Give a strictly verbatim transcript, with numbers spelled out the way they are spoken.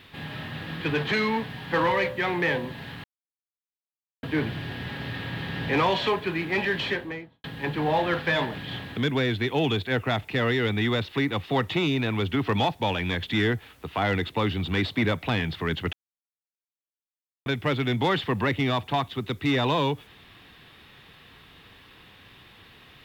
to the two heroic young men on duty, and also to the injured shipmates and to all their families. The Midway is the oldest aircraft carrier in the U S fleet of fourteen and was due for mothballing next year. The fire and explosions may speed up plans for its return. President Bush for breaking off talks with the P L O.